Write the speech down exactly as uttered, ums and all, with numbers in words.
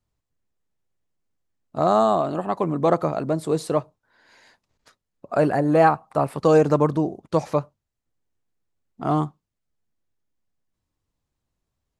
اه نروح ناكل من البركه، البان سويسرا، القلاع بتاع الفطاير ده برضو تحفه. اه